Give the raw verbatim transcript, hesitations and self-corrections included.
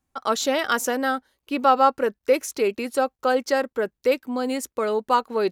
अशेंय आसना की बाबा प्रत्येक स्टेटीचो कल्चर प्रत्येक मनीस पळोवपाक वय